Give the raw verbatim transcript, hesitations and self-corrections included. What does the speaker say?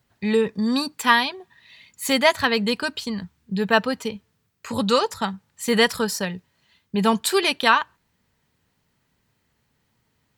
Le me time, c'est d'être avec des copines, de papoter. Pour d'autres, c'est d'être seul. Mais dans tous les cas,